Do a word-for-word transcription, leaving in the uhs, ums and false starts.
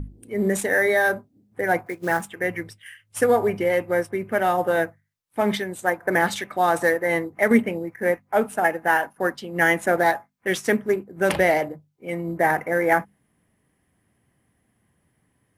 in this area, they like big master bedrooms. So what we did was we put all the functions like the master closet and everything we could outside of that fourteen nine so that there's simply the bed in that area.